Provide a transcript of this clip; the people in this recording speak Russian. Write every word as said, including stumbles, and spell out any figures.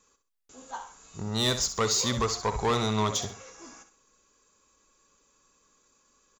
нет спасибо спокойной ночи